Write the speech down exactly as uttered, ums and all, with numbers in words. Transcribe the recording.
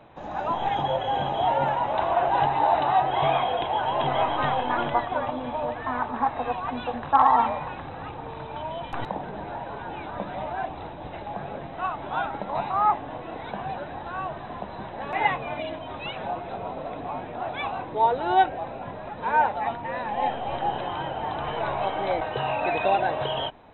บ่อเลื่อนอ่าโอเคกิจกรได้